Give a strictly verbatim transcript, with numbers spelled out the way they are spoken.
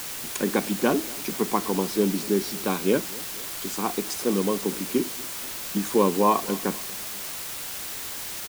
un capital. Tu ne peux pas commencer un business si tu n'as rien. Ce sera extrêmement compliqué. Il faut avoir un capital.